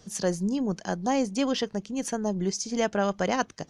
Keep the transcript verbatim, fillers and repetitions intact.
разнимут, одна из девушек накинется на блюстителя правопорядка.